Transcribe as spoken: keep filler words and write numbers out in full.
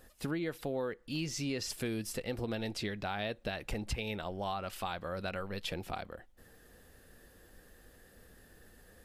three or four easiest foods to implement into your diet that contain a lot of fiber or that are rich in fiber.